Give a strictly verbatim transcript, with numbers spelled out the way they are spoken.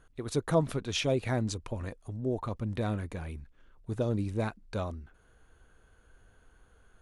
It was a comfort to shake hands upon it and walk up and down again, with only that done.